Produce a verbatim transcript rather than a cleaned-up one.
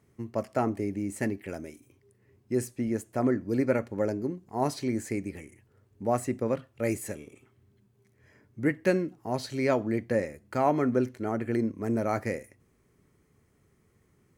பத்தாம் தேதி சனிக்கிழமை. எஸ்பிஎஸ் தமிழ் ஒலிபரப்பு வழங்கும் ஆஸ்திரேலிய செய்திகள். வாசிப்பவர் ரைசல். பிரிட்டன், ஆஸ்திரேலியா உள்ளிட்ட காமன்வெல்த் நாடுகளின் மன்னராக